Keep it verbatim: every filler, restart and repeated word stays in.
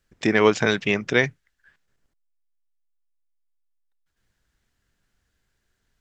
Tiene bolsa en el vientre.